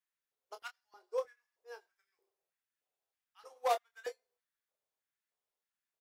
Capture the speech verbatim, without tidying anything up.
maqaan waan doonayno inaan bedelno anigu waa bedelay